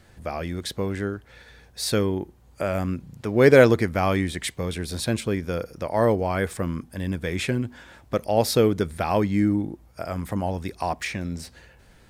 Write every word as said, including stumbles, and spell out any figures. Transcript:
value exposure. So um, the way that I look at values exposure is essentially the, the R O I from an innovation, but also the value um, from all of the options